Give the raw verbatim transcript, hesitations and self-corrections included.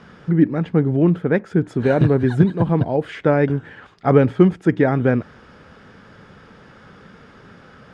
Gebiet manchmal gewohnt, verwechselt zu werden, weil wir sind noch am Aufsteigen, aber in fünfzig Jahren werden